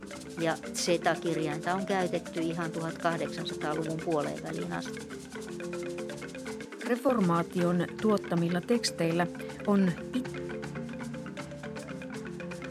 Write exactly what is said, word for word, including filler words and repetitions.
Ja Z-kirjainta on käytetty ihan tuhatkahdeksansataaluvun puoleen väliin asti. Reformaation tuottamilla teksteillä on